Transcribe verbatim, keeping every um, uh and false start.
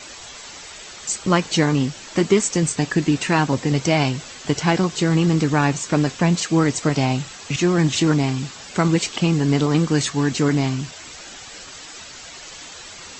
Like journey, the distance that could be traveled in a day, the title journeyman derives from the French words for day, jour and journée, from which came the Middle English word journée.